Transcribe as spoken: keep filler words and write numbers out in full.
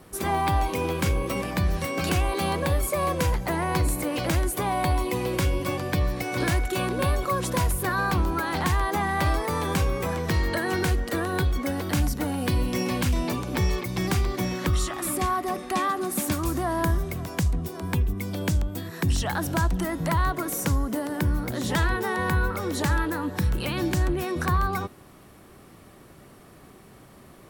Asbobda bosuvdi jonim, jonim, endi men qalb